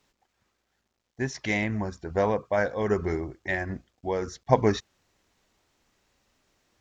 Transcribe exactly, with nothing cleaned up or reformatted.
This game was developed by Otobu and was published